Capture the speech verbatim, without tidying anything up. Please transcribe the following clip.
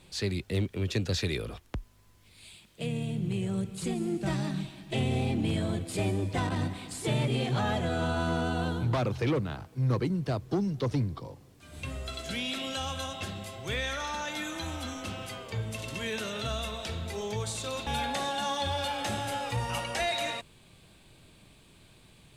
serie, M ochenta Serie Oro. M ochenta, M ochenta Serie Oro. Barcelona, noventa punto cinco.